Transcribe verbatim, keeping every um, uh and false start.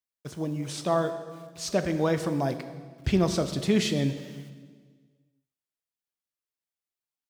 It's when you start stepping away from like penal substitution,